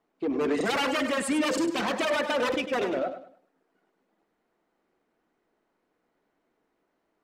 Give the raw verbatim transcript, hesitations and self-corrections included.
की मिर्झा राजा जैसी अशी चहाच्या वाटाघाटी करणं